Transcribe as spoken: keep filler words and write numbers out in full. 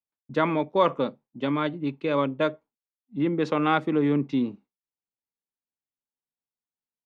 jamma korka jamaji ɗi kewa dak yimɓe so nafilo yonti